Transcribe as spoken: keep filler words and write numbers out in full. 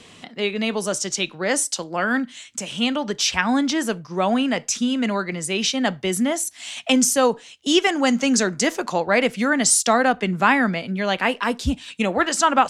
It enables us to take risks, to learn, to handle the challenges of growing a team, an organization, a business. And so even when things are difficult, right? If you're in a startup environment and you're like, I, I can't, you know, we're just not about